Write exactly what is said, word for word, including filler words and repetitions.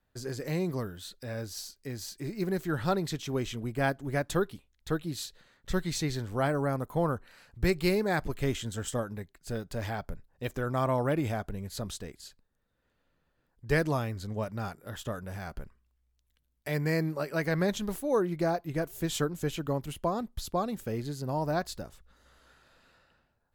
as, as anglers, as is even if you're hunting situation, we got we got turkey. Turkey's turkey season's right around the corner. Big game applications are starting to, to, to happen, if they're not already happening in some states. Deadlines and whatnot are starting to happen. And then, like like I mentioned before, you got you got fish. Certain fish are going through spawn spawning phases and all that stuff.